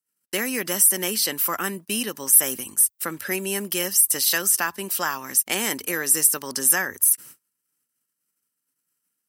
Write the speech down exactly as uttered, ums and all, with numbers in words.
They're your destination for unbeatable savings, from premium gifts to show-stopping flowers and irresistible desserts.